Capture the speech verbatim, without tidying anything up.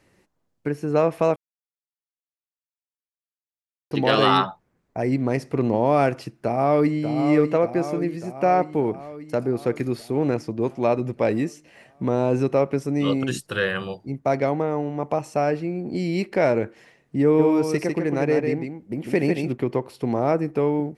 Precisava falar, tu Diga mora aí, lá. aí mais pro norte e tal, e eu tava pensando em visitar, pô. Sabe, eu sou aqui do sul, né? Sou do outro lado do país, mas eu tava pensando No outro em, extremo. em pagar uma, uma passagem e ir, cara. E eu, eu sei que a culinária é bem, bem diferente do que eu tô acostumado, então